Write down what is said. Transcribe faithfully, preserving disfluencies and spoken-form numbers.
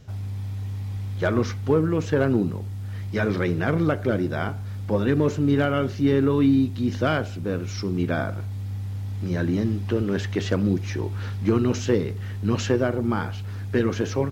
Ya los pueblos serán uno, y al reinar la claridad podremos mirar al cielo y quizás ver su mirar. Mi aliento no es que sea mucho, yo no sé, no sé dar más, pero se sorprende